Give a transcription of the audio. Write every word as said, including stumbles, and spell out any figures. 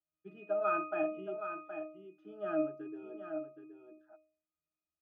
วิธีตั้งร้านแปดที่ตั้งร้านแปดที่ที่งานมันจะเดินที่งานมันจะเดินครับ